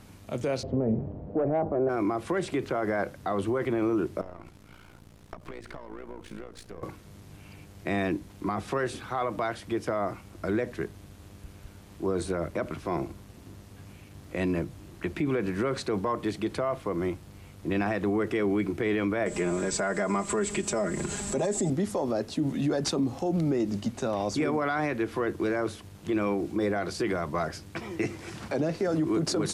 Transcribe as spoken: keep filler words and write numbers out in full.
If that's me. What happened, uh, my first guitar I got, I was working in a little, uh, a place called Red Oaks Drugstore. And my first hollow box guitar, electric, was uh, Epiphone. And the, the people at the drugstore bought this guitar for me. And then I had to work every week and pay them back, you know. That's how I got my first guitar, you know. But I think before that, you, you had some homemade guitars. Yeah, well, I had the first, well, that was, you know, made out of cigar box. And I hear you put with, some... With